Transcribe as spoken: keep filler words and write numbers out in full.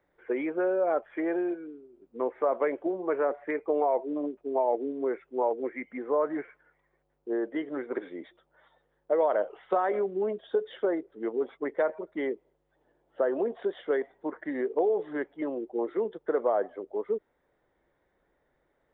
A saída há de ser, não se sabe bem como, mas há de ser com, algum, com, algumas, com alguns episódios eh, dignos de registro. Agora, saio muito satisfeito, eu vou-lhe explicar porquê. Saio muito satisfeito porque houve aqui um conjunto de trabalhos, um conjunto